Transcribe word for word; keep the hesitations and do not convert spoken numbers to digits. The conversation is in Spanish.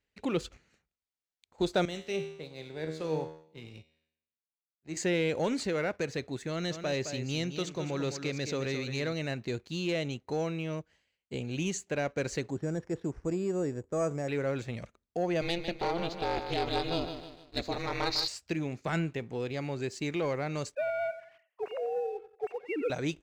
versículos. Justamente en el verso eh, dice once, ¿verdad? Persecuciones, padecimientos como los que me sobrevinieron en Antioquía, en Iconio, en Listra, persecuciones que he sufrido y de todas me ha librado el Señor. Obviamente Pablo no está aquí hablando de forma más triunfante, podríamos decirlo, ¿verdad? No está la víctima.